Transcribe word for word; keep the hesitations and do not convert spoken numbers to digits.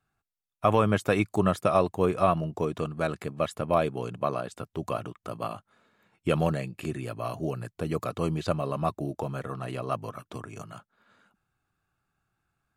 Avoimesta ikkunasta alkoi aamunkoiton välke vasta vaivoin valaista tukahduttavaa ja monen kirjavaa huonetta, joka toimi samalla makuukomerona ja laboratoriona.